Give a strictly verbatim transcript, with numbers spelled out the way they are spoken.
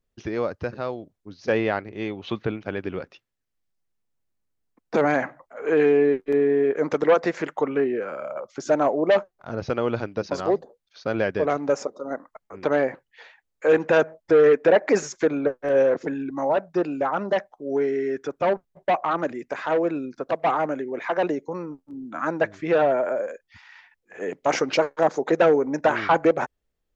عملت ايه وقتها و- وازاي يعني ايه وصلت اللي انت عليه دلوقتي؟ تمام. إيه إيه انت دلوقتي في الكلية في سنة أولى؟ انا سنه اولى هندسه، نعم. مظبوط. في السنه ولا الاعدادي. هندسة؟ تمام. مم. تمام. انت ت- تركز في ال- في المواد اللي عندك وتطبق عملي، تحاول تطبق عملي، والحاجة اللي يكون عندك مم. فيها باشون، شغف وكده، وان انت مم. حاببها.